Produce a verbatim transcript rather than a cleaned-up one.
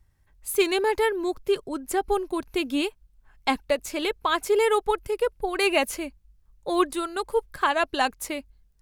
সিনেমাটার মুক্তি উদযাপন করতে গিয়ে একটা ছেলে পাঁচিলের ওপর থেকে পড়ে গেছে। ওর জন্য খুব খারাপ লাগছে।